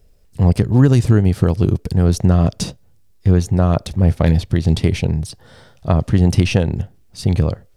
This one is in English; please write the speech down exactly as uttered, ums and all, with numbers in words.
And like, it really threw me for a loop, and it was not, it was not my finest presentations, uh, presentation, singular.